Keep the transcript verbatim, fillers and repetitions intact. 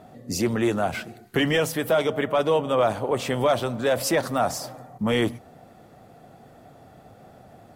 земли нашей. Пример святаго преподобного очень важен для всех нас. Мы